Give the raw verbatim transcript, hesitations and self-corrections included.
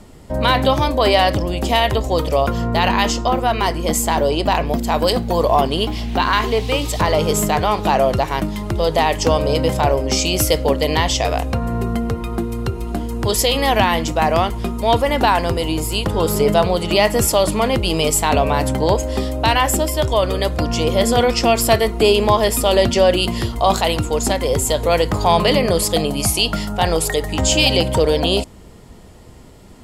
مداحان باید رویکرد خود را در اشعار و مدیح سرایی بر محتوای قرآنی و اهل بیت علیه السلام قرار دهند تا در جامعه به فراموشی سپرده نشود. حسین رنجبران، معاون برنامه‌ریزی، توسعه و مدیریت سازمان بیمه سلامت گفت بر اساس قانون بودجه هزار و چهارصد دی ماه سال جاری آخرین فرصت استقرار کامل نسخه نویسی و نسخه پیچی الکترونیک